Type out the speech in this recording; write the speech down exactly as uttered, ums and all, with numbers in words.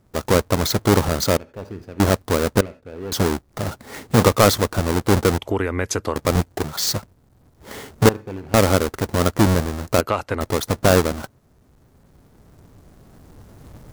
koettamassa turhaan saada käsinsä vihattua ja pelättyä jesuittaa, jonka kasvot hän oli tuntenut kurjan metsätorpan ikkunassa. Bertelin harharetket vuonna kymmenenä tai kahtenatoista päivänä